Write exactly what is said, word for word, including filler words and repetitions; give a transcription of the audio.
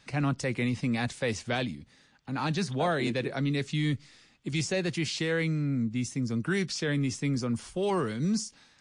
cannot take anything at face value. And I just worry Absolutely. that, I mean, if you, if you say that you're sharing these things on groups, sharing these things on forums,